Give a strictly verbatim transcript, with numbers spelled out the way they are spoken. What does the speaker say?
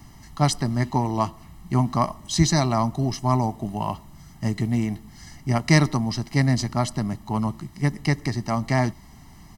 kastemekolla, jonka sisällä on kuusi valokuvaa, eikö niin? Ja kertomus, että kenen se kastemekko on, ketkä sitä on käytetty.